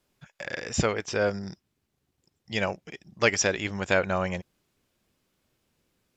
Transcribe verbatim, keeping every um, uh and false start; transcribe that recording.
Uh, so it's um, you know, like I said, even without knowing any